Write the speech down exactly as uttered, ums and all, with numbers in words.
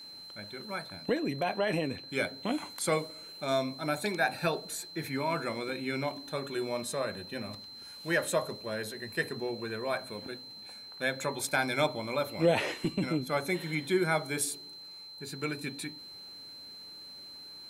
I do it right-handed. Really? Back right-handed? Yeah. Wow. So, um, and I think that helps if you are a drummer, that you're not totally one-sided, you know. We have soccer players that can kick a ball with their right foot, but they have trouble standing up on the left one. Right. You know? So I think if you do have this, this ability to